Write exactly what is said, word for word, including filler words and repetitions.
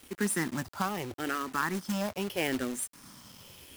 fifty percent with Prime on all body care and candles.